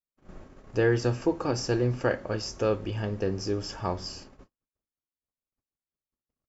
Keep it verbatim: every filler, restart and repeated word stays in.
there is a food court selling Fried Oyster behind Denzil's house